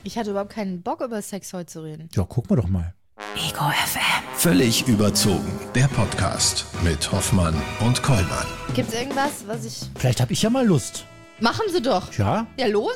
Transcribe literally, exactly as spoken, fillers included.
Ich hatte überhaupt keinen Bock, über Sex heute zu reden. Ja, guck mal doch mal. Ego F M. Völlig überzogen. Der Podcast mit Hoffmann und Kollmann. Gibt's irgendwas, was ich... Vielleicht habe ich ja mal Lust. Machen Sie doch. Ja? Ja, los.